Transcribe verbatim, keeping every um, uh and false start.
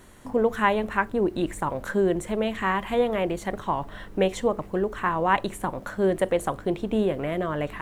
คุณลูกค้ายังพักอยู่อีกสองคืนใช่ไหมคะถ้ายังไงดิฉันขอ make sure กับคุณลูกค้าว่าอีกสองคืนจะเป็นสองคืนที่ดีอย่างแน่นอนเลยค่ะ